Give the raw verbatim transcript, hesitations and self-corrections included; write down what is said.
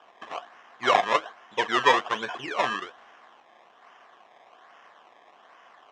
Janek dowiedział, co myśli Emil.